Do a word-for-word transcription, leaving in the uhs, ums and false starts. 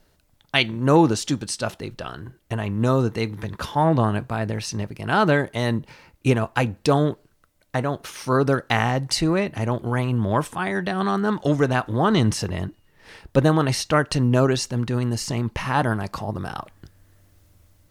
I know the stupid stuff they've done, and I know that they've been called on it by their significant other, and, you know, I don't, I don't further add to it. I don't rain more fire down on them over that one incident. But then when I start to notice them doing the same pattern, I call them out.